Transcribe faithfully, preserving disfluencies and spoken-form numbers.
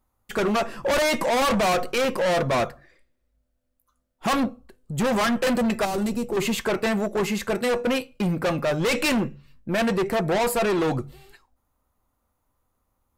करूंगा। और एक और बात एक और बात हम जो वन टेंथ निकालने की कोशिश करते हैं वो कोशिश करते हैं अपनी इनकम का, लेकिन मैंने देखा बहुत सारे लोग